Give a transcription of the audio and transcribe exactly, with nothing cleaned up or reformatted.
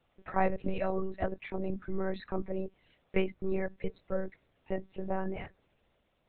a privately owned electronic commerce company based near Pittsburgh, Pennsylvania.